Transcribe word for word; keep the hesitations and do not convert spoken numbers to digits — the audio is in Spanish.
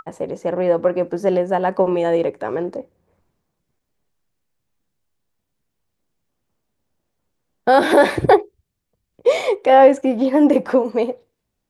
hacer ese ruido porque pues se les da la comida directamente. Ajá, cada vez que quieran de comer.